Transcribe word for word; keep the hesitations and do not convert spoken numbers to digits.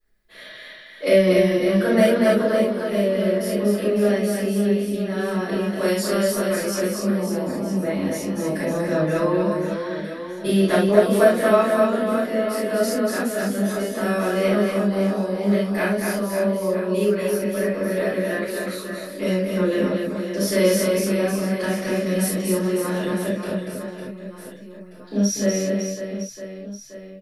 Eh, nunca me di cuenta de que según que me iba a decir y nada, y después eso desapareció como un mes, y como que no me habló. Y tampoco fue al trabajo porque se quedó sin casa, entonces estaba de como un descanso libre así para poder arreglar sus eh, problemas. Entonces eso que quería comentarte que me he sentido muy mal al respecto. No sé.